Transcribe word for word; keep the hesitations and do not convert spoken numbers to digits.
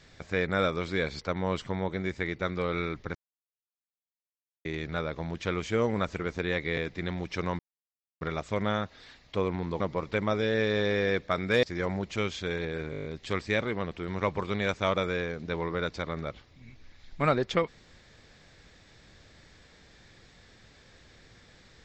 Hace nada, dos días. Estamos, como quien dice, quitando el precio. Y nada, con mucha ilusión. Una cervecería que tiene mucho nombre en la zona. Todo el mundo. Bueno, por tema de pandemia, se dio muchos, eh, echó el cierre y bueno, tuvimos la oportunidad ahora de, de volver a echar a andar. Bueno, de hecho...